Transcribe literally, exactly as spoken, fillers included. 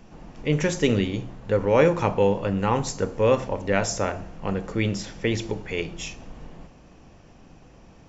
Interestingly, the royal couple announced the birth of their son on the Queen's Facebook page.